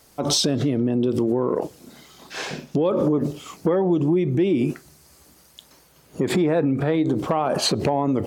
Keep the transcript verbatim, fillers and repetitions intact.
God sent him into the world. What would, where would we be if he hadn't paid the price upon the